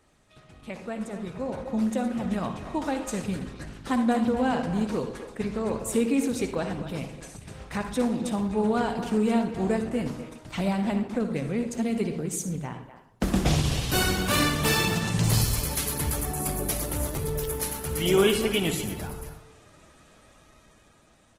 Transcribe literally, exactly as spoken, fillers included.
객관적이고 공정하며 포괄적인 한반도와 미국 그리고 세계 소식과 함께 각종 정보와 교양, 오락 등 다양한 프로그램을 전해드리고 있습니다. 비오에이 세계뉴스입니다.